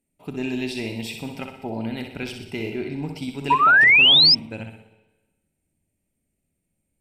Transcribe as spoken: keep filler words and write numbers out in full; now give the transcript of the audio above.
delle lesene si contrappone nel presbiterio il motivo delle quattro colonne libere.